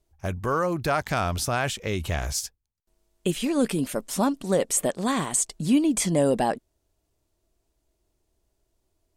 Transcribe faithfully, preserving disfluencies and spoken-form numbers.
at burrow.com slash ACAST. If you're looking for plump lips that last, you need to know about